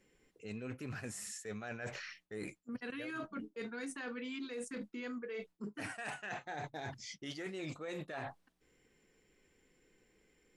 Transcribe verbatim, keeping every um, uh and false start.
en últimas semanas. Eh, Me río porque no es abril, es septiembre. Y yo ni en cuenta.